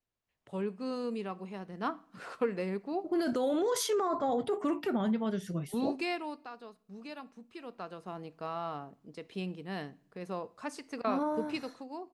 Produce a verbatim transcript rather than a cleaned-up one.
벌금이라고 해야 되나? 그걸 어, 내고 근데 너무 심하다. 어떻게 그렇게 많이 받을 수가 있어? 무게로 따져, 무게랑 부피로 따져서 하니까 이제 비행기는 그래서 카시트가 부피도 아, 크고